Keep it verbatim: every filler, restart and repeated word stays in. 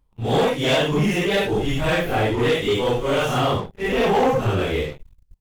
মই ইয়াত বহি যেতিয়া কফি খাই ফ্লাইবোৰে টেক অফ কৰা চাওঁ তেতিয়া বৰ ভাল লাগে।